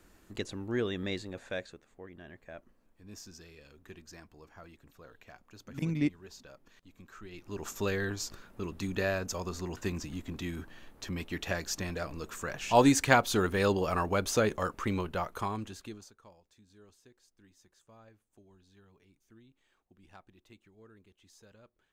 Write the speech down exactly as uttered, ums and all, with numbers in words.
Get some really amazing effects with the forty-niner cap. And this is a, a good example of how you can flare a cap. Just by flicking your wrist up, you can create little flares, little doodads, all those little things that you can do to make your tag stand out and look fresh. All these caps are available on our website, art primo dot com. Just give us a call, two oh six, three six five, four oh eight three. We'll be happy to take your order and get you set up.